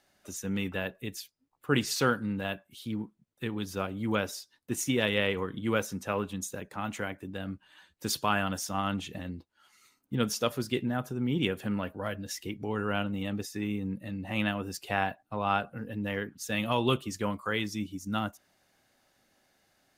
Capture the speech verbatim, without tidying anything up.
to me that it's pretty certain that he it was uh, U S the C I A or U S intelligence that contracted them to spy on Assange. And, you know, the stuff was getting out to the media of him like riding a skateboard around in the embassy and, and hanging out with his cat a lot. And they're saying, oh, look, he's going crazy. He's nuts.